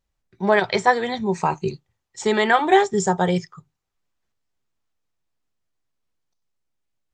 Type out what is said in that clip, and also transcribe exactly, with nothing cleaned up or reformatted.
Bueno, esta que viene es muy fácil. Si me nombras, desaparezco.